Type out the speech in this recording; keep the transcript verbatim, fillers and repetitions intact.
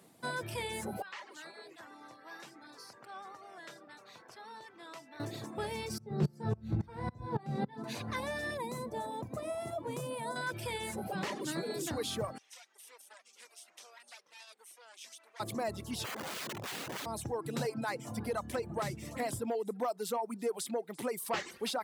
can't find my know I must go and I don't know my way. Still somehow I end up where we are. Can't find my know. Swish up. Used to watch Magic, you should working late night to get our plate right. Had some older brothers, all we did was smoke and play fight. Wish I